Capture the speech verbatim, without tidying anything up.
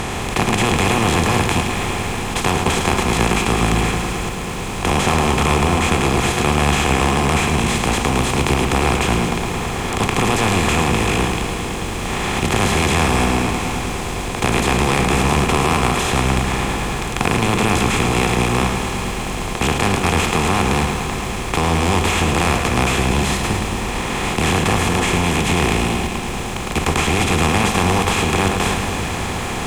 Tak wziął do rana zegarki. Stał ostatni zaresztowany. Tą samą drogą szedł w stronę szalony maszynista z pomocnikiem i palaczem. Odprowadzali żołnierzy. I teraz wiedziałem. Ta wiedza była jakby wmontowana w sen, ale nie od razu się ujawniła, że ten aresztowany to młodszy brat maszynisty i że dawno się nie widzieli. I po przyjeździe do miasta młodszy brat